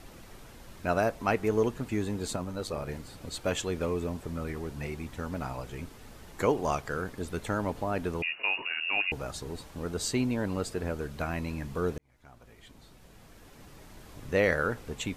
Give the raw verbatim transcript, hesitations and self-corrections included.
Now that might be a little confusing to some in this audience, especially those unfamiliar with Navy terminology. Goat locker is the term applied to the vessels where the senior enlisted have their dining and berthing accommodations. There, the chief